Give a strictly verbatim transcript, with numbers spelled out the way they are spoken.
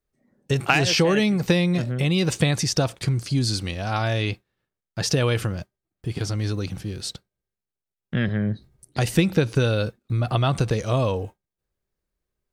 It, the shorting thing, mm-hmm. any of the fancy stuff confuses me. I I stay away from it because I'm easily confused. Mm-hmm. I think that the m- amount that they owe